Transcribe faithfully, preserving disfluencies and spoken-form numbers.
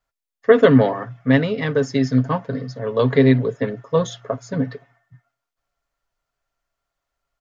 Furthermore, many embassies and companies are located within close proximity.